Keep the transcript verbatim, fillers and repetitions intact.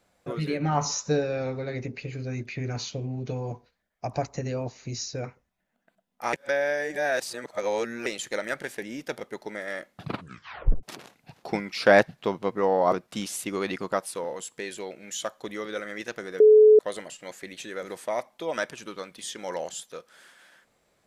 La Così. serie Must, quella che ti è piaciuta di più in assoluto, a parte The Office. Ah, direi che sempre però penso che la mia preferita proprio come concetto proprio artistico, che dico cazzo ho speso un sacco di ore della mia vita per vedere cosa, ma sono felice di averlo fatto. A me è piaciuto tantissimo Lost.